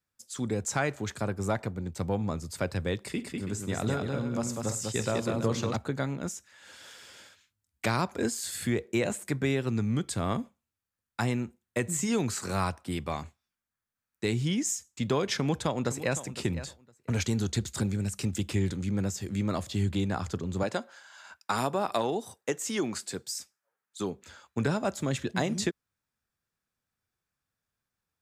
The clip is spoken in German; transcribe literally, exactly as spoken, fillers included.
zu der Zeit, wo ich gerade gesagt habe, mit den Zerbomben, also Zweiter Weltkrieg, Krieg, wir wissen ja alle, alle was, was, was, was hier, hier da so in Deutschland abgegangen ist, gab es für erstgebärende Mütter einen Erziehungsratgeber. Der hieß Die deutsche Mutter und das Mutter erste und das Kind. Er- und, das und da stehen so Tipps drin, wie man das Kind wickelt und wie man das, wie man auf die Hygiene achtet und so weiter. Aber auch Erziehungstipps. So. Und da war zum Beispiel mhm. ein Tipp,